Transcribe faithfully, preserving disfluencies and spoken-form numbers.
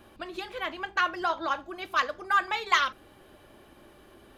มันเฮี้ยนขนาดที่มันตามไปหลอกหลอนกูในฝันแล้วกูนอนไม่หลับ